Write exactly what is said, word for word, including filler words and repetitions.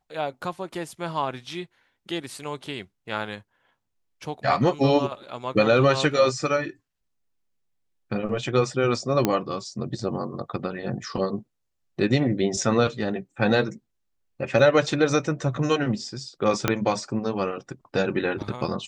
Ya kafa kesme harici gerisine okeyim. Yani çok Ya ama o Magandala, Magandala Fenerbahçe da Galatasaray Fenerbahçe Galatasaray arasında da vardı aslında bir zamanına kadar, yani şu an dediğim gibi insanlar yani Fener ya Fenerbahçeliler zaten takımdan ümitsiz. Galatasaray'ın baskınlığı var artık derbilerde aha. falan.